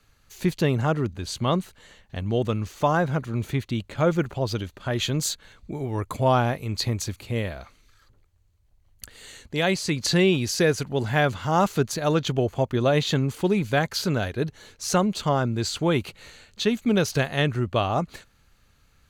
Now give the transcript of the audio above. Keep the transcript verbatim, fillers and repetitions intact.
fifteen hundred this month, and more than five hundred fifty COVID-positive patients will require intensive care. The A C T says it will have half its eligible population fully vaccinated sometime this week. Chief Minister Andrew Barr